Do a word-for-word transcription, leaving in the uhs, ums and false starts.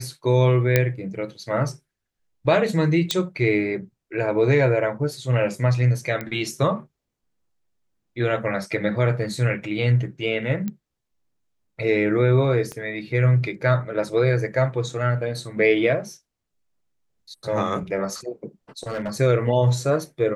Goldberg y entre otros más. Varios me han dicho que la bodega de Aranjuez es una de las más lindas que han visto y una con las que mejor atención al cliente tienen. Eh, luego este, me dijeron que Cam- las bodegas de Campo de Solana también son bellas, son Ajá. demasiado, son demasiado hermosas, pero